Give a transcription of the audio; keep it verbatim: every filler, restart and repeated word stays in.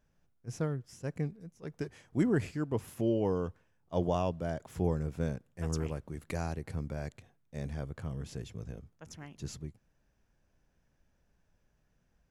It's our second. It's like the we were here before a while back for an event, and That's we were right. like, we've got to come back and have a conversation with him. That's right. Just we.